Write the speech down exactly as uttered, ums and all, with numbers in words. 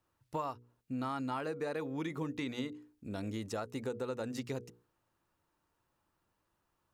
ಪಾ ನಾ ನಾಳೆ ಬ್ಯಾರೆ ಊರಿಗ್ ಹೊಂಟೀನಿ, ನಂಗೀ ಜಾತಿ ಗದ್ದಲದ್ ಅಂಜಿಕಿ ಹತ್ತಿ